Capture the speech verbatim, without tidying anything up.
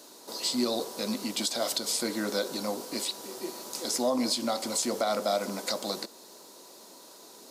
heal, and you just have to figure that, you know, if as long as you're not going to feel bad about it in a couple of days.